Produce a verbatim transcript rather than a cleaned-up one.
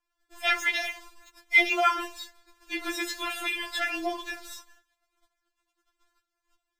Every day, any moment, because it's good for your eternal motives.